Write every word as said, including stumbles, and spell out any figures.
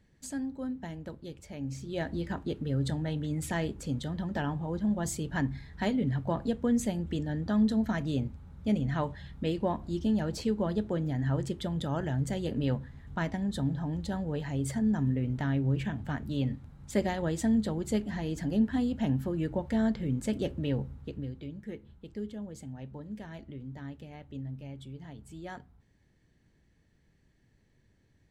新冠病毒疫情肆虐以及疫苗仲未面世，前總統特朗普通過視頻喺聯合國一般性辯論當中發言。一年後，美國已經有超過一半人口接種咗兩劑疫苗，拜登總統將會係親臨聯大會場發言。世界衛生組織係曾經批評富裕國家囤積疫苗，疫苗短缺亦都將會成為本屆聯大嘅辯論嘅主題之一。